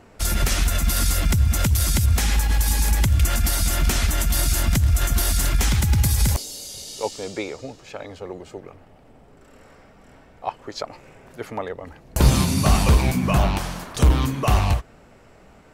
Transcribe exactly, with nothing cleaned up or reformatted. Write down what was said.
Och med B H på kärringen som låg i solen. Ja, skitsamma. Det får man leva med.